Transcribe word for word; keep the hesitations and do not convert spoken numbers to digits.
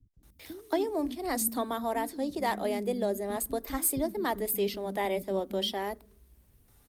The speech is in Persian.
آیا ممکن است تا مهارت‌هایی که در آینده لازم است با تحصیلات مدرسه شما در ارتباط باشد؟